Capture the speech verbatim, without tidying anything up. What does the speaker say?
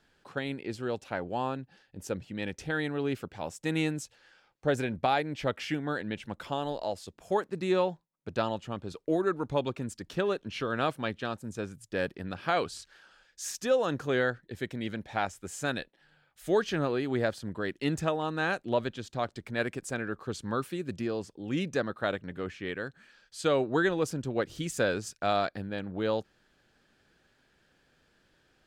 Ukraine, Israel, Taiwan, and some humanitarian relief for Palestinians. President Biden, Chuck Schumer, and Mitch McConnell all support the deal, but Donald Trump has ordered Republicans to kill it, and sure enough, Mike Johnson says it's dead in the House. Still unclear if it can even pass the Senate. Fortunately, we have some great intel on that. Lovett just talked to Connecticut Senator Chris Murphy, the deal's lead Democratic negotiator. So we're going to listen to what he says, uh, and then we'll